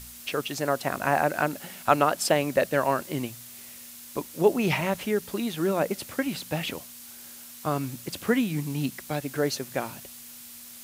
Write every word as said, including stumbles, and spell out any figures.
churches in our town. I, I, I'm, I'm not saying that there aren't any. But what we have here, please realize, it's pretty special. Um, it's pretty unique by the grace of God.